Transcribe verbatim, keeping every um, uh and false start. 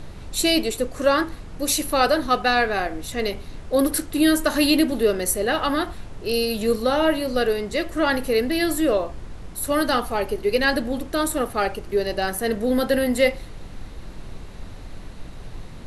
Şey diyor işte, Kur'an bu şifadan haber vermiş. Hani onu tıp dünyası daha yeni buluyor mesela, ama e, yıllar yıllar önce Kur'an-ı Kerim'de yazıyor. Sonradan fark ediliyor. Genelde bulduktan sonra fark ediliyor nedense. Hani bulmadan önce